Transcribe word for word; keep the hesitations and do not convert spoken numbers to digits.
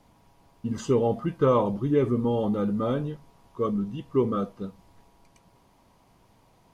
Il se rend plus tard brièvement en Allemagne comme diplomate.